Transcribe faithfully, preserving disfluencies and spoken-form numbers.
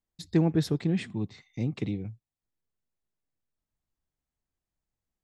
ter uma pessoa que não escute. É incrível.